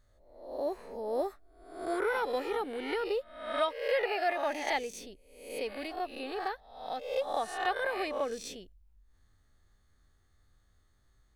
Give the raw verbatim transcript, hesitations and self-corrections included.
ଓହୋ, ପୁରୁଣା ବହିର ମୂଲ୍ୟ ବି ରକେଟ୍ ବେଗରେ ବଢ଼ି ଚାଲିଛି। ସେଗୁଡ଼ିକ କିଣିବା ଅତି କଷ୍ଟକର ହୋଇପଡ଼ୁଛି।